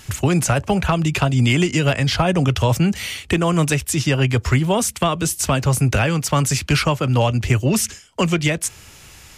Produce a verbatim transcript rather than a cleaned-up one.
Zum frühen Zeitpunkt haben die Kardinäle ihre Entscheidung getroffen. Der neunundsechzigjährige Prevost war bis zweitausenddreiundzwanzig Bischof im Norden Perus und wird jetzt